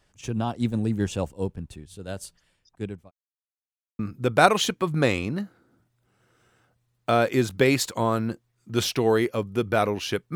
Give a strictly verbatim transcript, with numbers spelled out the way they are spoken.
should not even leave yourself open to. So that's good advice. The Battleship of Maine uh, is based on the story of the Battleship